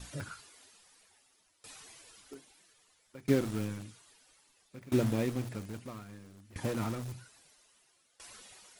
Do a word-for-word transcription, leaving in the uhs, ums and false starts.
فاكر فاكر لما ايمن كان بيطلع بيحيي العلم.